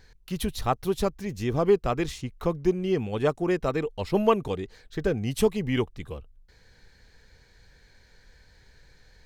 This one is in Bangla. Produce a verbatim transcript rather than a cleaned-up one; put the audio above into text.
কিছু ছাত্রছাত্রী যেভাবে তাদের শিক্ষকদের নিয়ে মজা করে তাদের অসম্মান করে সেটা নিছকই বিরক্তিকর।